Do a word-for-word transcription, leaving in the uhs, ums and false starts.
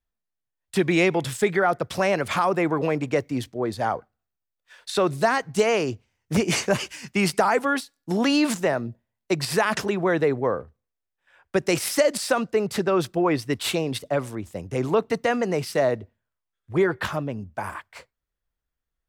to be able to figure out the plan of how they were going to get these boys out. So that day, these divers leave them exactly where they were. But they said something to those boys that changed everything. They looked at them and they said, "We're coming back."